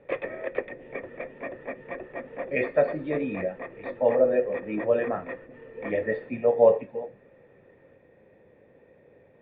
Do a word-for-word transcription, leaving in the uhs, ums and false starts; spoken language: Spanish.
Esta sillería es obra de Rodrigo Alemán y es de estilo gótico